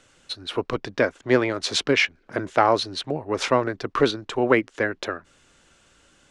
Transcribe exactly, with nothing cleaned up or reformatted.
Thousands were put to death merely on suspicion, and thousands more were thrown into prison to await their turn.